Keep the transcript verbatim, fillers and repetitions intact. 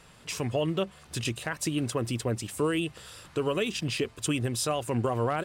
From Honda to Ducati in twenty twenty-three, the relationship between himself and brother Alex